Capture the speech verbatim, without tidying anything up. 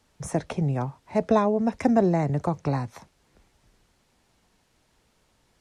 amser cinio heblaw am y cymylau yn y gogledd.